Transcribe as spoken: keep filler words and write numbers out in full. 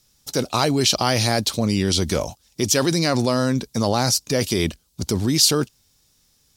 that I wish I had twenty years ago. It's everything I've learned in the last decade with the research